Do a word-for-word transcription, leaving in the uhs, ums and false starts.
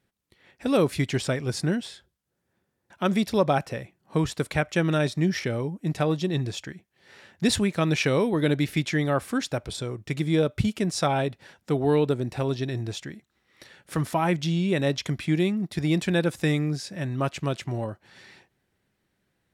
Hello, Future Sight listeners. I'm Vital Abate, host of Capgemini's new show, Intelligent Industry. This week on the show, we're going to be featuring our first episode to give you a peek inside the world of intelligent industry. From five G and edge computing to the Internet of Things and much, much more.